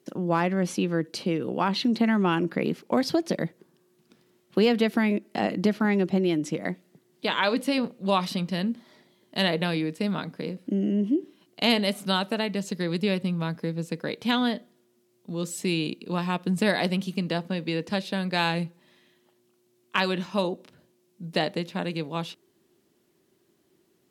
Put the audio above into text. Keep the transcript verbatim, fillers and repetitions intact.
wide receiver two, Washington or Moncrief or Switzer? We have differing uh, differing opinions here. Yeah, I would say Washington, and I know you would say Moncrief. Mm-hmm. And it's not that I disagree with you. I think Moncrief is a great talent. We'll see what happens there. I think he can definitely be the touchdown guy. I would hope that they try to give Washington